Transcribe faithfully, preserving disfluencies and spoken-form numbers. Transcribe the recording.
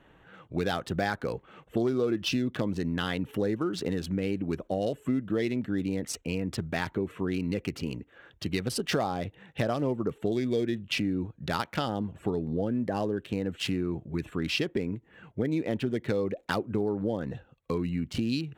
without tobacco. Fully Loaded Chew comes in nine flavors and is made with all food-grade ingredients and tobacco-free nicotine. To give us a try, head on over to fully loaded chew dot com for a one dollar can of chew with free shipping when you enter the code outdoor one, O U T